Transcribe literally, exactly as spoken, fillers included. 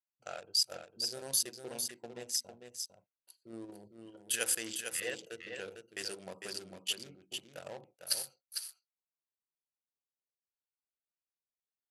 Claro, sabe, mas eu não sei por onde começar. Tu tu já fez dieta? Tu já fez alguma coisa do tipo e tal?